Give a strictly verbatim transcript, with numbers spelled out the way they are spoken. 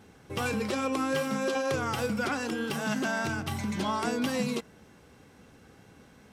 القلب بعلها ما